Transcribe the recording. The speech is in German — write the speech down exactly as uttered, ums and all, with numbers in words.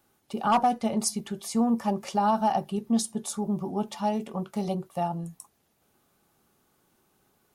Die Arbeit der Institution kann klarer ergebnisbezogen beurteilt und gelenkt werden.